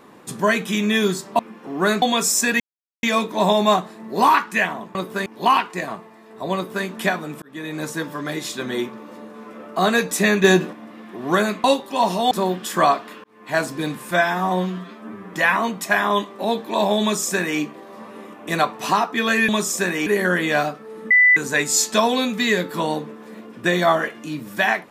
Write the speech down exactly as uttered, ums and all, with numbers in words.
Breaking news. Oklahoma City, Oklahoma, lockdown. I want to thank, lockdown. I want to thank Kevin for getting this information to me. Unattended rent Oklahoma truck has been found downtown Oklahoma City in a populated Oklahoma City area. It is a stolen vehicle. They are evac